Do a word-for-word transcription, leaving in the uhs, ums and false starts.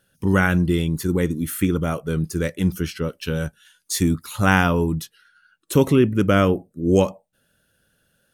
branding, to the way that we feel about them, to their infrastructure, to cloud. Talk a little bit about what